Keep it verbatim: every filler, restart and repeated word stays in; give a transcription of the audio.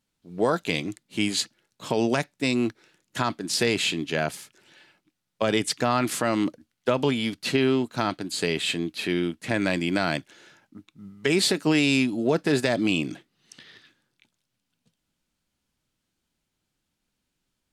working. He's collecting compensation, Jeff, but it's gone from W two compensation to ten ninety-nine. Basically, what does that mean?